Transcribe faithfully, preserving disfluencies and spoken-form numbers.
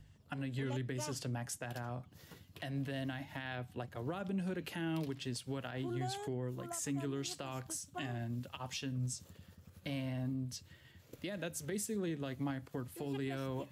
on a yearly basis to max that out. And then I have like a Robinhood account, which is what I use for like singular stocks and options. And yeah, that's basically like my portfolio.